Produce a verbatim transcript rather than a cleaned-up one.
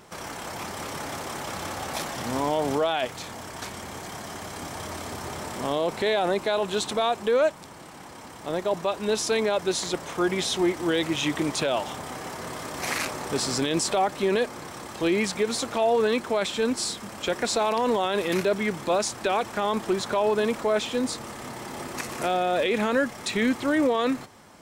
All right. Okay, I think that'll just about do it. I think I'll button this thing up. This is a pretty sweet rig, as you can tell. This is an in-stock unit. Please give us a call with any questions. Check us out online, N W bus dot com. Please call with any questions. Uh, eight hundred, two three one,